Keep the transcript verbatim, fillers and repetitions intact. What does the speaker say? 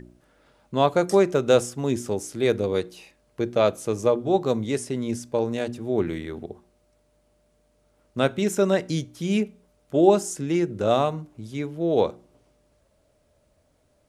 Ну а какой тогда смысл следовать, пытаться за Богом, если не исполнять волю Его? Написано идти по следам Его.